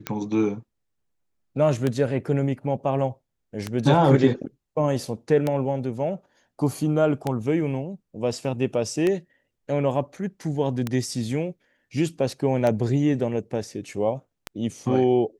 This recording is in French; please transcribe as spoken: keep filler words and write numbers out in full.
Dépense de... Non, je veux dire économiquement parlant. Je veux dire Ah, que les ok. pains, ils sont tellement loin devant qu'au final, qu'on le veuille ou non, on va se faire dépasser et on n'aura plus de pouvoir de décision juste parce qu'on a brillé dans notre passé, tu vois. Il Ouais. faut,